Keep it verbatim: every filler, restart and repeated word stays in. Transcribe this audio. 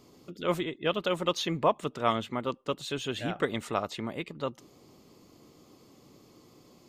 Over, je had het over dat Zimbabwe trouwens, maar dat, dat is dus, dus ja. hyperinflatie. Maar ik heb dat...